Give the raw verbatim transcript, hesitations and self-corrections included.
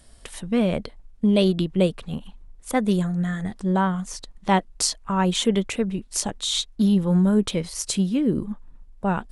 forbid, Lady Blakeney," said the young man at last, "that I should attribute such evil motives to you, but